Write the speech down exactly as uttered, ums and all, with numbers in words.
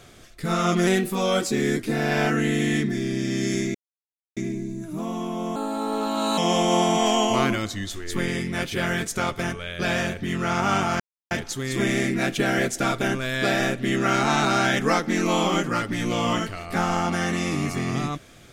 coming for to carry me home. Why don't you swing, swing that chariot, stop and let, let me ride. Swing, swing that chariot, stop and let, let me ride. Rock me, Lord, rock me, Lord, calm and easy.